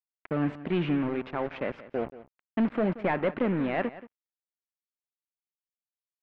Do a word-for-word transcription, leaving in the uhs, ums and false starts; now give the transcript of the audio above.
în sprijinul lui Ceaușescu. În funcția de premier,